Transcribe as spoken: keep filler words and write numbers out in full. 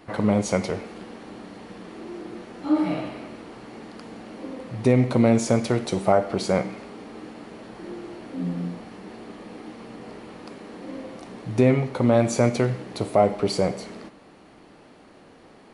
Command center. Okay. Dim command center to five percent. Mm. Dim command center to five percent.